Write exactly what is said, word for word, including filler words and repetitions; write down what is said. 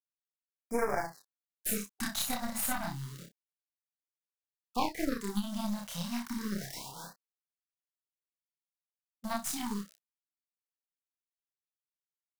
世はずっと北原そばにいる。悪魔と人間の契約なのだよ。もちろん